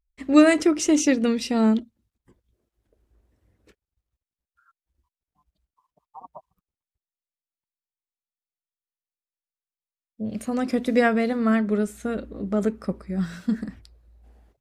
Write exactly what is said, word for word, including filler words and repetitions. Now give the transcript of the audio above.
Buna çok şaşırdım şu an. Sana kötü bir haberim var. Burası balık kokuyor.